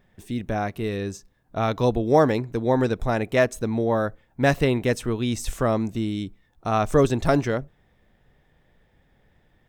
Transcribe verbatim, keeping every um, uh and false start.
The feedback is uh, global warming. The warmer the planet gets, the more methane gets released from the uh, frozen tundra.